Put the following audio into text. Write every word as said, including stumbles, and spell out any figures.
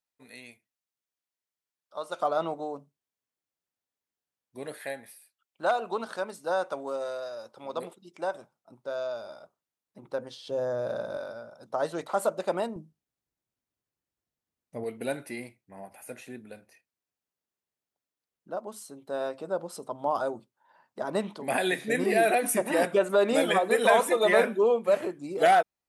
ايه؟ قصدك على انه جون؟ جون الخامس. لا الجون الخامس ده طب طب ما هو ده جو- المفروض يتلغى. انت انت مش انت عايزه يتحسب ده كمان؟ طب والبلانتي ايه؟ ما هو ما اتحسبش ليه البلانتي؟ لا بص انت كده بص طماع قوي. يعني انتوا ما الاتنين كسبانين ليها لمسة يد. ما كسبانين وبعدين الاتنين لمسة تقعدوا كمان يد. جون في اخر دقيقة. لا